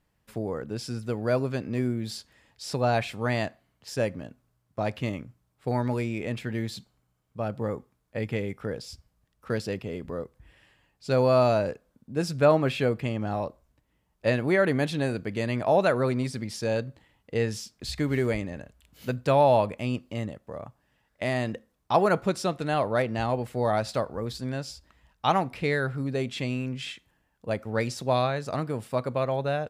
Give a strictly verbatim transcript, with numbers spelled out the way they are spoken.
for. This is the relevant news slash rant segment by King, formerly introduced by Broke, aka Chris. Chris, aka Broke. So uh, this Velma show came out, and we already mentioned it at the beginning. All that really needs to be said is Scooby-Doo ain't in it. The dog ain't in it, bro. And I want to put something out right now before I start roasting this. I don't care who they change, like, race-wise. I don't give a fuck about all that.